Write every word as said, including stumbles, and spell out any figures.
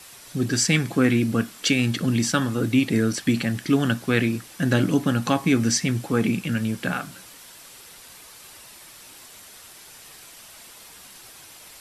With the same query but change only some of the details, we can clone a query and that'll open a copy of the same query in a new tab.